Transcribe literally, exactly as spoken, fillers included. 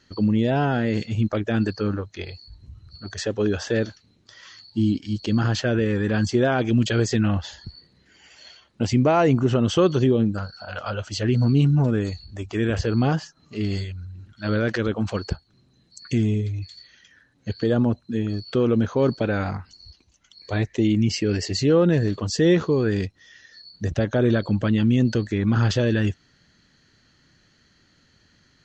comunidad es, es impactante todo lo que, lo que se ha podido hacer y, y que más allá de, de la ansiedad que muchas veces nos, nos invade, incluso a nosotros, digo, a, al oficialismo mismo de, de querer hacer más, eh, la verdad que reconforta. Eh, esperamos eh, todo lo mejor para, para este inicio de sesiones del Consejo, de destacar el acompañamiento que más allá de la